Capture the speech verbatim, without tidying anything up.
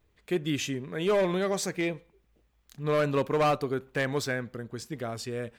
Che dici? Io l'unica cosa che, non avendolo provato, che temo sempre in questi casi, è